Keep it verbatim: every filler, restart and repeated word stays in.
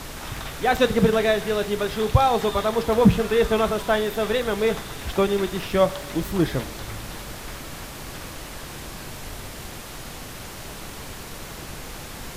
Я все-таки предлагаю сделать небольшую паузу, потому что, в общем-то, если у нас останется время, мы что-нибудь еще услышим.